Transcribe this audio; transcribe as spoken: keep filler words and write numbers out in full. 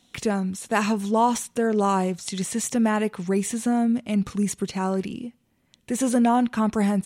victims that have lost their lives due to systematic racism and police brutality. This is a non-comprehensive